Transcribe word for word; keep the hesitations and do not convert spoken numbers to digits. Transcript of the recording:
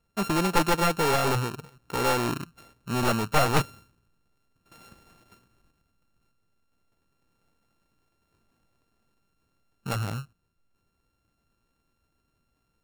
Si vienen cualquier rato ya les cobro ni la mitad, ¿no? Ajá.